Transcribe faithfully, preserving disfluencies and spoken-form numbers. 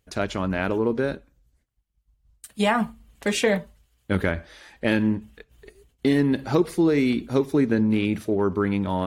touch on that a little bit? Yeah, for sure. Okay. And in hopefully, hopefully the need for bringing on